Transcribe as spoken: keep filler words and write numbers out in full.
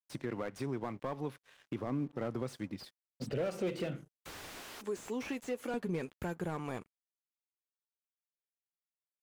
Первый отдел, Иван Павлов. Иван, рад вас видеть. Здравствуйте. Вы слушаете фрагмент программы.